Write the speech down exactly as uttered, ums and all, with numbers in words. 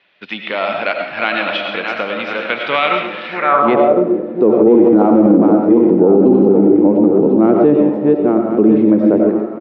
sa týka hra, hrania našich predstavení z repertoáru. Je to kvôli známemu Máciu dôvodu, ktorý možno poznáte. Blížime sa k